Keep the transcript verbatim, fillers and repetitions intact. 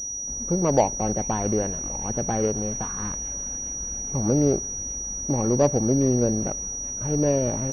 เพิ่งมาบอกตอนจะปลายเดือนอ่ะหมอจะปลายเดือนเมษาผมไม่มีหมอรู้ว่าผมไม่มีเงินแบบให้แม่ให้